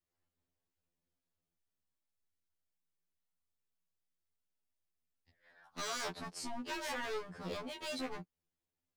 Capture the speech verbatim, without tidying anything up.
아, 저 진격의 거인 그 애니메이션을